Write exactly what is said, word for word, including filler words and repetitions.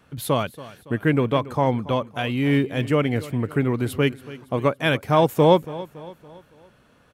website, mcrindle dot com dot a u. And joining us from McCrindle this week, I've got Anna Calthorpe.